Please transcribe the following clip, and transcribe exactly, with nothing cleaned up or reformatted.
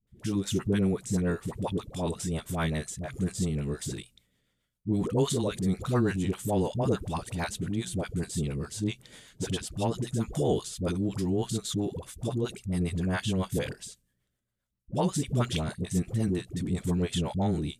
Julius Rabinowitz Center for Public Policy and Finance at Princeton University. We would also like to encourage you to follow other podcasts produced by Princeton University, such as Politics and Polls by the Woodrow Wilson School of Public and International Affairs. Policy Punchline is intended to be informational only